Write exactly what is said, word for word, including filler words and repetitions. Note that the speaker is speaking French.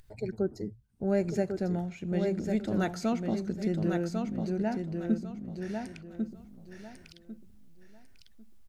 Quel côté? Ouais, exactement. J'imagine, vu ton accent, je pense que tu es de, de là. De là.